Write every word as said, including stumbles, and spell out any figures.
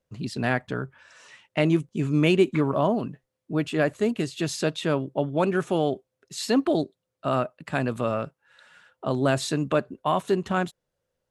He's an actor, and you've you've made it your own, which I think is just such a, a wonderful, simple uh, kind of a a lesson, but oftentimes